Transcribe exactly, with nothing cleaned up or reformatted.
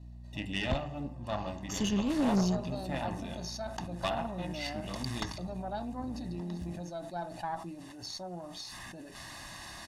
Die Lehrerin war mal wieder gefragt im Fernseher und bat den Schülern Hilfe.